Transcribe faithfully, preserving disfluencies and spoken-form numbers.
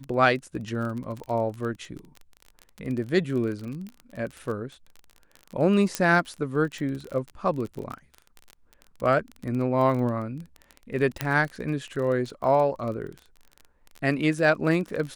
blights the germ of all virtue. Individualism, at first, only saps the virtues of public life, but in the long run, it attacks and destroys all others, and is at length